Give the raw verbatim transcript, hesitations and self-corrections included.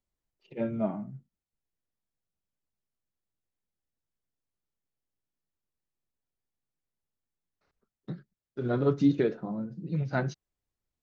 天呐，怎么都低血糖了，用餐